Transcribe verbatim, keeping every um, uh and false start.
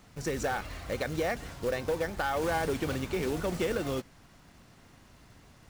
Caesar hãy cảnh giác, cô đang cố gắng tạo ra được cho mình những cái hiệu ứng khống chế là người